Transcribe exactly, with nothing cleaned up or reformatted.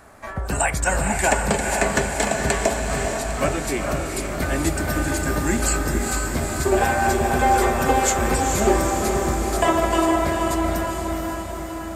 The lights turn, Muka. But okay, I need to finish the bridge. I'm